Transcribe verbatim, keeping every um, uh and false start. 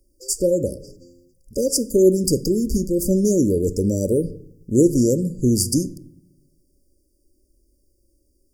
Startup. That's according to three people familiar with the matter. Rivian, whose deep